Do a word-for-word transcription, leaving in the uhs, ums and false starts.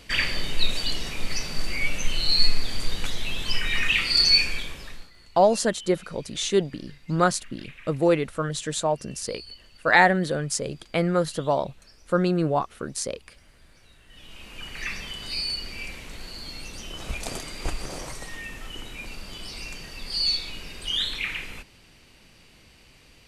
All such difficulty should be, must be, avoided for Mister Salton's sake, for Adam's own sake, and most of all, for Mimi Watford's sake.